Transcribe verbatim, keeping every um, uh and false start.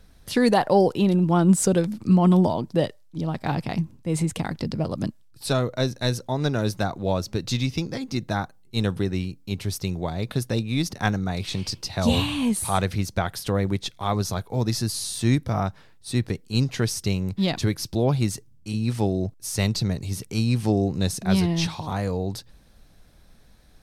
threw that all in in one sort of monologue that you're like, oh, okay, there's his character development. So as as on the nose that was, but did you think they did that in a really interesting way? Because they used animation to tell yes. part of his backstory, which I was like, oh, this is super, super interesting yep. to explore his evil sentiment, his evilness as yeah. a child.